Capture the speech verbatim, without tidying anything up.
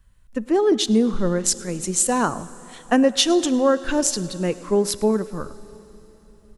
The village knew her as Crazy Sal, and the children were accustomed to make cruel sport of her.